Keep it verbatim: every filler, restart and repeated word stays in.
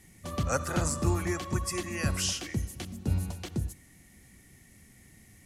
от раздолья потерявший.